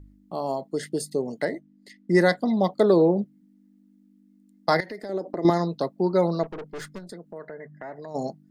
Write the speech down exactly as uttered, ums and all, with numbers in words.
పుష్పిస్తూ ఉంటాయి. ఈ రకం మొక్కలు పగటి కాల ప్రమాణం తక్కువగా ఉన్నప్పుడు పుష్పించకపోవటానికి కారణం